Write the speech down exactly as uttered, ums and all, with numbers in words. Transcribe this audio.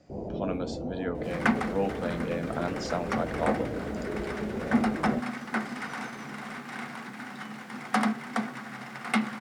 eponymous video game, role-playing game, and soundtrack album.